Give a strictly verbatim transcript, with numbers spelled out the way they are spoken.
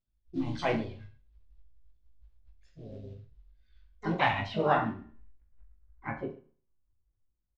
ไม่ค่อยดีคือตั้งแต่ช่วงอาทิตย์